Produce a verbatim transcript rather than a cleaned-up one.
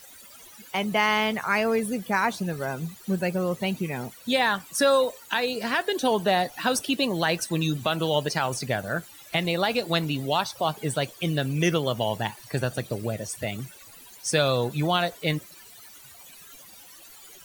And then I always leave cash in the room with like a little thank you note. Yeah. So I have been told that housekeeping likes when you bundle all the towels together, and they like it when the washcloth is like in the middle of all that, because that's like the wettest thing. So you want it in.